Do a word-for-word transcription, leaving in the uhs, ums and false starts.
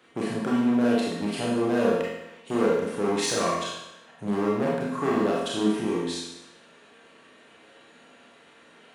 We can be united, we can learn here before we start, and you will not be cruel enough to refuse.